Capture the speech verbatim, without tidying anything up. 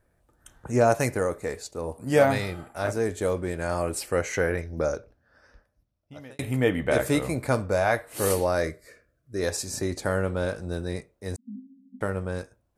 Yeah, I think they're okay still. Yeah. I mean, Isaiah Joe being out is frustrating, but he may, he may be back. If he though. can come back for like the S E C tournament and then the N C double A tournament,